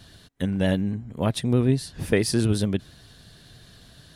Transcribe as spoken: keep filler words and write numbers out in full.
and then watching movies. Faces was in between.